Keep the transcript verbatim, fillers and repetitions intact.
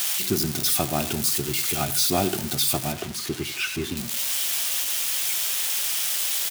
Gerichte sind das Verwaltungsgericht Greifswald und das Verwaltungsgericht Schwerin.